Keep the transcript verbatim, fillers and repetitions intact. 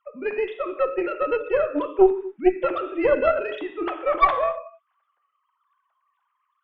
British ಸಂಸತ್ತಿನ ಸದಸ್ಯ ಮತ್ತು ವಿತ್ತ ಮಂತ್ರಿಯಾದ ರಿಷಿ ಸುನಕ್ ರವರು